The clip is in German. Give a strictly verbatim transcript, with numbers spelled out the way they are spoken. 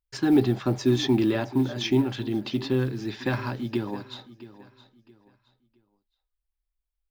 Wechsel mit den französischen Gelehrten erschien unter dem Titel Sefer HaIgerot.